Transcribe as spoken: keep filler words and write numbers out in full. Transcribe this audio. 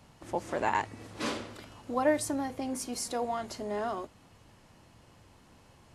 for that. What are some of the things you still want to know?